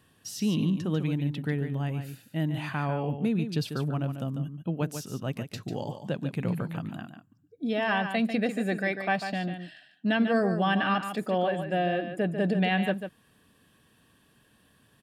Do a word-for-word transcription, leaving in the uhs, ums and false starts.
seen to living an integrated life, and how maybe just for one of them, what's like a tool that we could overcome that? Yeah, thank you. This is a great question. Number one obstacle is the, the, the demands of